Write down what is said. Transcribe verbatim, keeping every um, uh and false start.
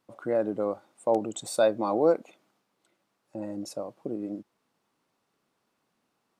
I've created a folder to save my work, and so I'll put it in